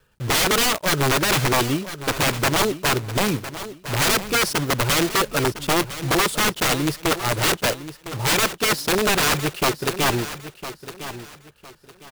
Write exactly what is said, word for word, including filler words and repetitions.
दादरा और नगर हवेली तथा दमन और दीव भारत के संविधान के अनुच्छेद दो सौ चालीस के आधार पर भारत के संघ राज्य क्षेत्र के रूप